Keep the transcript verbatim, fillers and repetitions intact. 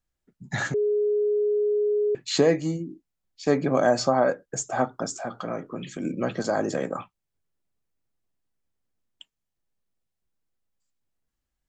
شاقي شاقي هو صراحة استحق استحق انه يكون في المركز عالي زي ده.